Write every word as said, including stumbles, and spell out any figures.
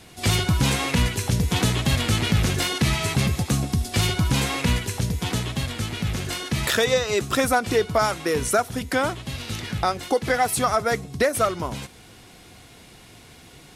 Créé et présenté par des Africains en coopération avec des Allemands.